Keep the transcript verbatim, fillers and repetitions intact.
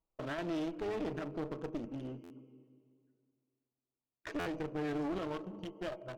ก่อนหน้านี้ก็เห็นทำตัวปกติดีใครจะไปรู้ล่ะว่าคิดแบบนั้น